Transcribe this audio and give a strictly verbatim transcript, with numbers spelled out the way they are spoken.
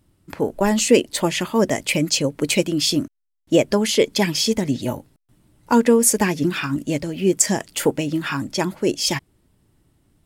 普关税措施后的全球不确定性，也都是降息的理由。澳洲四大银行也都预测储备银行将会下